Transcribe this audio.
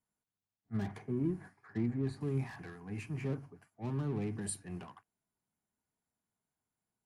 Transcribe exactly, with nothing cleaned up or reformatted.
McCabe previously had a relationship with former Labour spin doctor.